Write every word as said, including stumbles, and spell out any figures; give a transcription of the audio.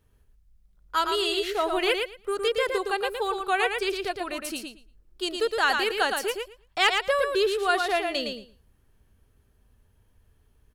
আমি এই শহরের প্রতিটা দোকানে ফোন করার চেষ্টা করেছি, কিন্তু তাদের কাছে একটাও ডিশওয়াশার নেই।